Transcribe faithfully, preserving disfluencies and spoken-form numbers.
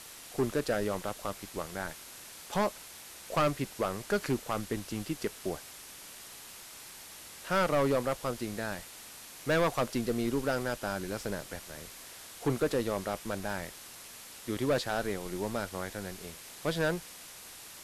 คุณก็จะยอมรับความผิดหวังได้เพราะความผิดหวังก็คือความเป็นจริงที่เจ็บปวดถ้าเรายอมรับความจริงได้แม้ว่าความจริงจะมีรูปร่างหน้าตาหรือลักษณะแบบไหนคุณก็จะยอมรับมันได้อยู่ที่ว่าช้าเร็วหรือว่ามากน้อยเท่านั้นเองเพราะฉะนั้น